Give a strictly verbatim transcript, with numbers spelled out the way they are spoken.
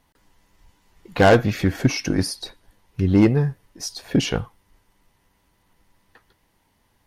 Egal wieviel Fisch du isst, Helene ist Fischer.